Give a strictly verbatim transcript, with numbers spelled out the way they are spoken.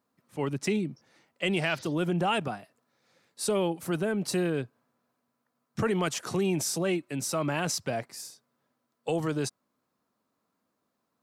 for the team, and you have to live and die by it. So for them to pretty much clean slate in some aspects over this